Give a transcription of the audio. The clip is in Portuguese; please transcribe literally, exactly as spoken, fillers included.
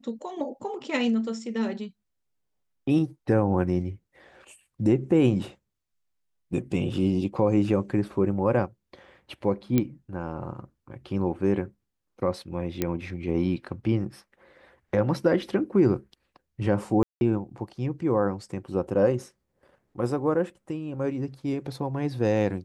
Como, como que é aí na tua cidade? Então, Aline, depende. Depende de qual região que eles forem morar. Tipo, aqui na, aqui em Louveira, próximo à região de Jundiaí, Campinas, é uma cidade tranquila. Já foi um pouquinho pior uns tempos atrás, mas agora acho que tem a maioria daqui é pessoal mais velho,